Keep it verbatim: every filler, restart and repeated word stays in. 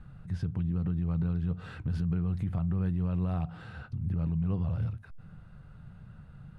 se podívat do divadel, že my jsme byli velký fandové divadla a divadlo milovala Jarka.